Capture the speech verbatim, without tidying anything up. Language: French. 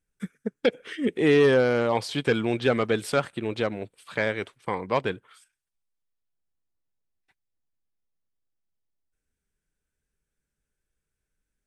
Et euh, ensuite, elles l'ont dit à ma belle-sœur, qui l'ont dit à mon frère et tout. Enfin, bordel.